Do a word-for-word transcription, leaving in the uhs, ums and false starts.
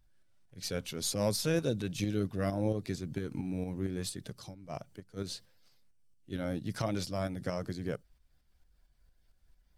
et cetera. So I'll say that the judo groundwork is a bit more realistic to combat because, you know, you can't just lie in the guard because you get